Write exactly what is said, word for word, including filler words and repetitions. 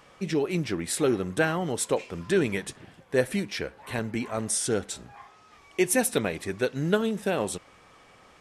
Age or injury slow them down or stop them doing it, their future can be uncertain. It's estimated that nine thousand